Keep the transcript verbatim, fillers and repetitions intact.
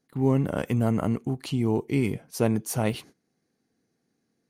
Figuren erinnern an Ukiyo-e, seine Zeichen.